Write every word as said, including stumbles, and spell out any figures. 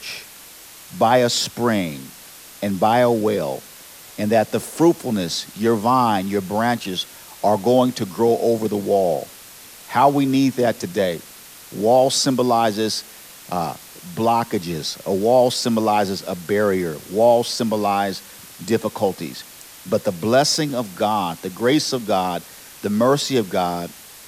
by a spring and by a well, and that the fruitfulness, your vine, your branches are going to grow over the wall. How we need that today. Wall symbolizes uh, blockages. A wall symbolizes a barrier. Walls symbolize difficulties. But the blessing of God, the grace of God, the mercy of God